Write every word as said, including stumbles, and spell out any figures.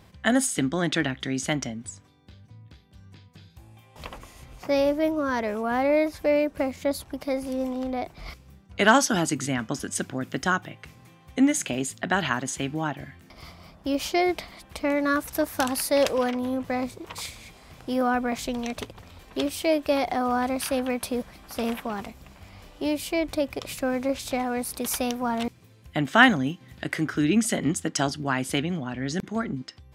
and a simple introductory sentence. Saving water. Water is very precious because you need it. It also has examples that support the topic, in this case about how to save water. You should turn off the faucet when you brush, you are brushing your teeth. You should get a water saver to save water. You should take shorter showers to save water. And finally, a concluding sentence that tells why saving water is important.